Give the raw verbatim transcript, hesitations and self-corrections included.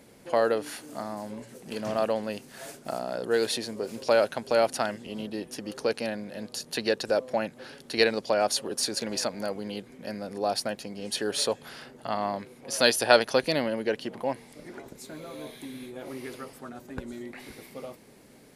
Part of, um, you know, not only uh, the regular season, but in play, come playoff time, you need to, to be clicking, and, and to get to that point, to get into the playoffs, it's, it's going to be something that we need in the last nineteen games here. So um, it's nice to have it clicking, and we got to keep it going. Are you concerned though that, the, that when you guys were up four nothing, you maybe took the foot off